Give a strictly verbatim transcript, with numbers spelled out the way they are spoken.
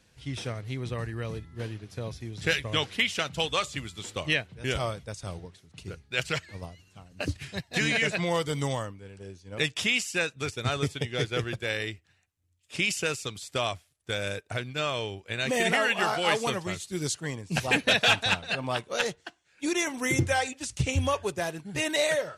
Keyshawn. He was already ready, ready to tell us he was the star. No, Keyshawn told us he was the star. Yeah. That's, yeah. How, it, that's how it works with Key. That's right. A lot of times. Do you? It's more the norm than it is, you know? And Key said, listen, I listen to you guys every day. Key says some stuff that I know, and I Man, can hear I, in your voice I, I want to reach through the screen and slap that sometimes. I'm like, hey, you didn't read that. You just came up with that in thin air.